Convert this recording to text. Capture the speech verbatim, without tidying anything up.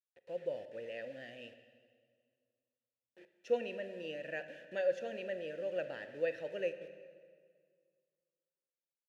ก็บอกไว้แล้วไงช่วงนี้มันมีระมาช่วงนี้มันมีโรคระบาดด้วยเขาก็เลย